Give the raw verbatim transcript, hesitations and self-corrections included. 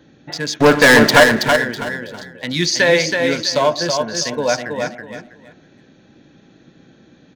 Just work their entire entire tires on. And you say you have solved this in a single afternoon?